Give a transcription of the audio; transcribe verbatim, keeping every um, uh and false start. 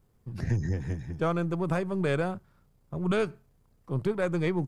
Cho nên tôi mới thấy vấn đề đó không được. Còn trước đây tôi nghĩ mục